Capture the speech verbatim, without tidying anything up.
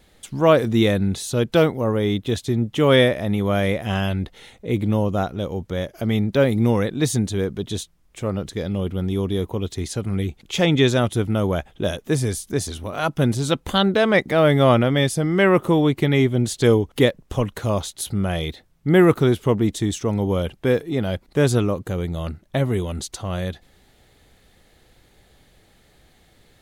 It's right at the end, so don't worry, just enjoy it anyway and ignore that little bit. I mean, don't ignore it, listen to it, but just try not to get annoyed when the audio quality suddenly changes out of nowhere. Look, this is this is what happens. There's a pandemic going on. I mean, it's a miracle we can even still get podcasts made. Miracle is probably too strong a word, but, you know, there's a lot going on. Everyone's tired.